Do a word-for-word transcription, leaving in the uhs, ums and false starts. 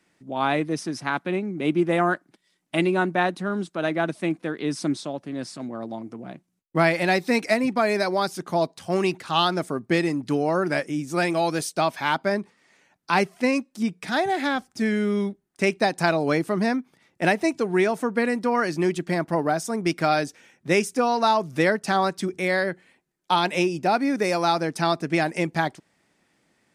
why this is happening. Maybe they aren't ending on bad terms, but I got to think there is some saltiness somewhere along the way. Right. And I think anybody that wants to call Tony Khan the forbidden door, that he's letting all this stuff happen, I think you kind of have to take that title away from him. And I think the real forbidden door is New Japan Pro Wrestling, because they still allow their talent to air on A E W. They allow their talent to be on Impact.